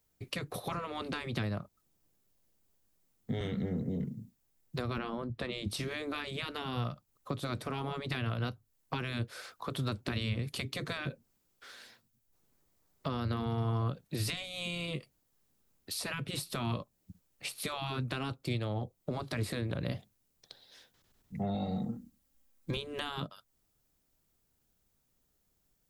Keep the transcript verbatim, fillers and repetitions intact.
結局心の問題みたいな。うんうんうん。だから本当に自分が嫌なことがトラウマみたいななあることだったり、結局、あのー全員セラピスト必要だなっていうのを思ったりするんだね。ああ。みんな、